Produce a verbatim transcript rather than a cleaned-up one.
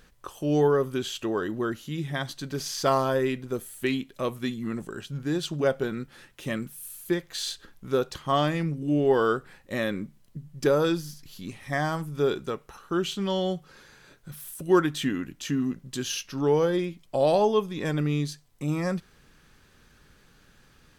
core of this story where he has to decide the fate of the universe. This weapon can fix the time war, and does he have the the personal fortitude to destroy all of the enemies and